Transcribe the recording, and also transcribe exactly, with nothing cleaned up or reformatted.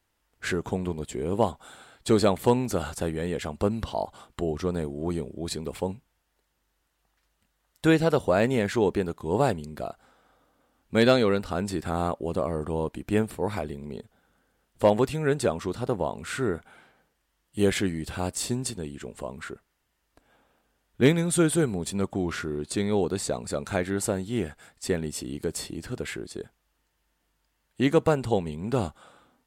是空洞的绝望，就像疯子在原野上奔跑，捕捉那无影无形的风。对他的怀念使我变得格外敏感，每当有人谈起他，我的耳朵比蝙蝠还灵敏，仿佛听人讲述他的往事，也是与他亲近的一种方式。零零碎碎母亲的故事，经由我的想象开枝散叶，建立起一个奇特的世界，一个半透明的、